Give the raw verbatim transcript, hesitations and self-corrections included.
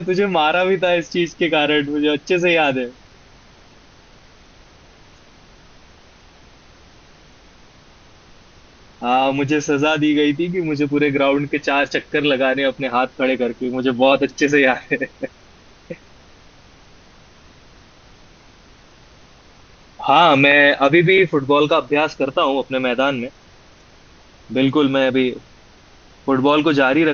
तुझे मारा भी था इस चीज के कारण, मुझे अच्छे से याद है। हाँ, मुझे सजा दी गई थी कि मुझे पूरे ग्राउंड के चार चक्कर लगाने अपने हाथ खड़े करके, मुझे बहुत अच्छे से याद है। हाँ, मैं अभी भी फुटबॉल का अभ्यास करता हूँ अपने मैदान में। बिल्कुल, मैं अभी फुटबॉल को जारी